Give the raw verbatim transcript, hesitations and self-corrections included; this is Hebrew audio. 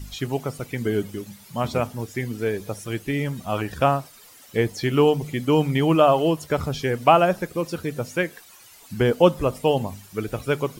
שיווק עסקים ביוטיוב. מה שאנחנו עושים זה תסריטים, עריכה, צילום, קידום, ניהול הערוץ, ככה שבעל העסק לא צריך להתעסק בעוד פלטפורמה ולתחזק עוד